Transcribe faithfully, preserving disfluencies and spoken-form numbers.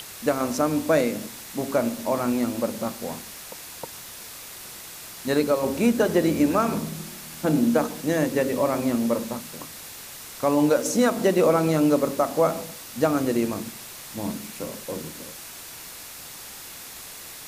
jangan sampai bukan orang yang bertakwa. Jadi kalau kita jadi imam, hendaknya jadi orang yang bertakwa. Kalau enggak siap jadi orang yang enggak bertakwa, jangan jadi imam. Masya Allah.